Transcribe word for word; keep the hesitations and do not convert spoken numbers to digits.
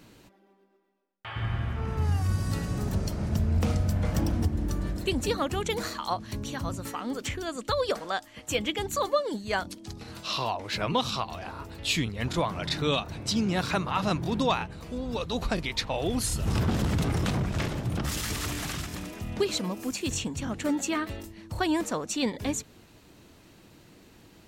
定金澳洲真好，票子、房子、车子都有了，简直跟做梦一样。好什么好呀？去年撞了车，今年还麻烦不断，我都快给愁死了。为什么不去请教专家？欢迎走进 S。